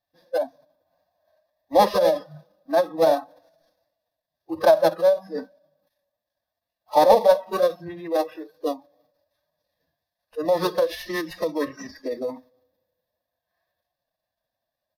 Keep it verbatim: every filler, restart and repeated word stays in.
Może nagła utrata pracy, choroba, która zmieniła wszystko, czy może też śmierć kogoś bliskiego.